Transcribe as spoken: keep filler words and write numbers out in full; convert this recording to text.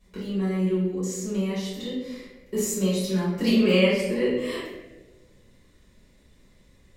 primeiro semestre, semestre não, trimestre.